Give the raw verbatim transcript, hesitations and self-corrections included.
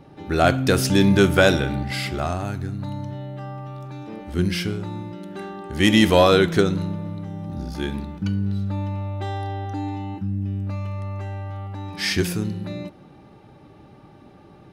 bleibt das linde Wellen schlagen. Wünsche wie die Wolken sind. Schiffen